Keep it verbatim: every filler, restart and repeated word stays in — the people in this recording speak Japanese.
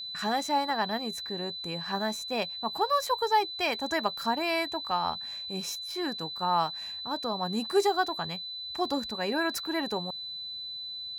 話し合いながら何作るっていう話で、まあ、この食材って例えばカレーとか、えー、シチューとか、あとはまあ肉じゃがとかね、ポトフとかいろいろ作れると思う。